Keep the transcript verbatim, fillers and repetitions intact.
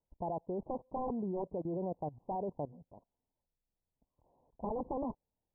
para que esos cambios te ayuden a alcanzar esa meta. ¿Cuáles son los